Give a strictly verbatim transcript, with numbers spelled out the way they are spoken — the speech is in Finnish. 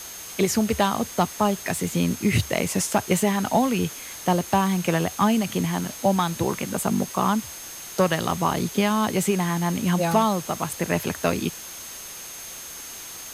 Eli sun pitää ottaa paikkasi siinä yhteisössä. Ja sehän oli tälle päähenkilölle ainakin hän oman tulkintansa mukaan todella vaikeaa. Ja siinähän hän ihan Joo. valtavasti reflektoi itse.